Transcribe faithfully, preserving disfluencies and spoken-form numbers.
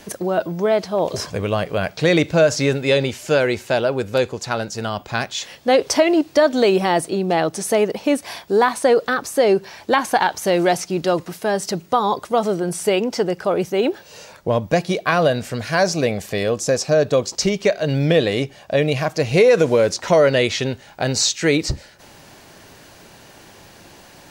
were red hot. They were like that. Clearly Percy isn't the only furry fella with vocal talents in our patch. No, Tony Dudley has emailed to say that his Lhasa Apso, Lhasa Apso rescue dog prefers to bark rather than sing to the Corrie theme. While Becky Allen from Haslingfield says her dogs Tika and Millie only have to hear the words coronation and street